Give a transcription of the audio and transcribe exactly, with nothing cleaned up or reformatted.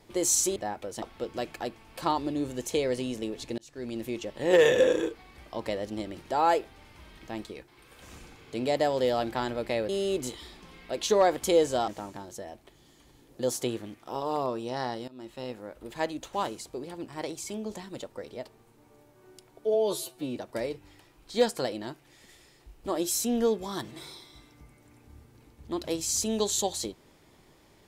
this see that, but but like I can't maneuver the tier as easily, which is gonna screw me in the future. Okay, that didn't hit me. Die. Thank you. Didn't get Devil Deal. I'm kind of okay with it. Like, sure, I have a tears up. I'm kind of sad. Little Steven. Oh yeah, you're my favorite. We've had you twice, but we haven't had a single damage upgrade yet, or speed upgrade. Just to let you know, not a single one. Not a single sausage.